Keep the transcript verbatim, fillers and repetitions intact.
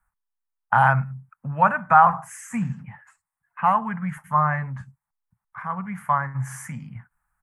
Um, what about C? How would we find, how would we find C?